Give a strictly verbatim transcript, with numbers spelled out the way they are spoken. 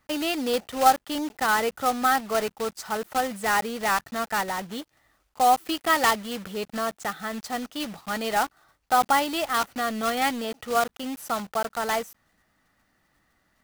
मैले नेटवर्किङ कार्यक्रममा गरेको छलफल जारी राख्नका लागि कफीका लागि भेट्न चाहन्छन् कि भनेर तपाईँले आफ्ना नयाँ नेटवर्किङ सम्पर्कलाई